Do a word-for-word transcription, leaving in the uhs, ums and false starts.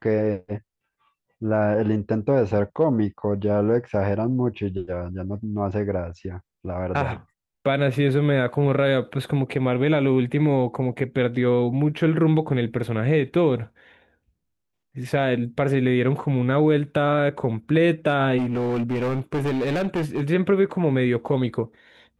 que la, el intento de ser cómico ya lo exageran mucho y ya, ya no, no hace gracia, la verdad. Ah, pana, sí, eso me da como rabia, pues como que Marvel a lo último como que perdió mucho el rumbo con el personaje de Thor. O sea, el parce le dieron como una vuelta completa y lo volvieron, pues él, él antes, él siempre fue como medio cómico,